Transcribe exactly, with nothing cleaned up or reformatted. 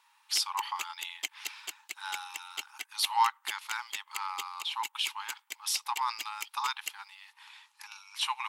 الصراحة يعني آه أسبوعك فاهم بيبقى شوك شوية، بس طبعا أنت عارف يعني الشغل